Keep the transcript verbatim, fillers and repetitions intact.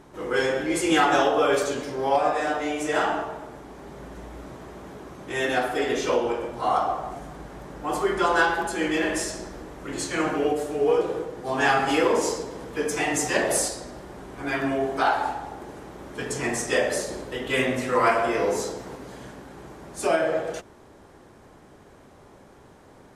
But we're using our elbows to drive our knees out, and our feet are shoulder width apart. Once we've done that for two minutes, we're just going to walk forward on our heels for ten steps, and then walk back for ten steps, again through our heels. So